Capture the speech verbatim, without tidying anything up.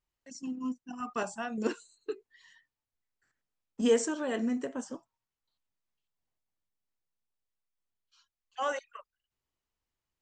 Eso no estaba pasando. ¿Y eso realmente pasó? No,